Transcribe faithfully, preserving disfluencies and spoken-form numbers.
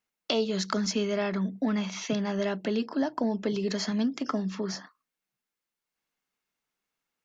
Ellos consideraron una escena de la película como peligrosamente confusa.